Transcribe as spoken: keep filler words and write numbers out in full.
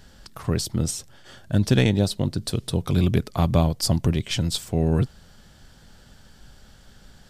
Christmas. And today I just wanted to talk a little bit about some predictions for